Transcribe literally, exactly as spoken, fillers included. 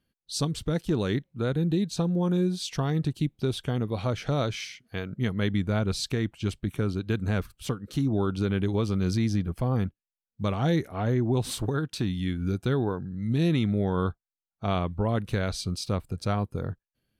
Some speculate that indeed someone is trying to keep this kind of a hush-hush, and you know maybe that escaped just because it didn't have certain keywords in it. It wasn't as easy to find. But I, I will swear to you that there were many more uh, broadcasts and stuff that's out there.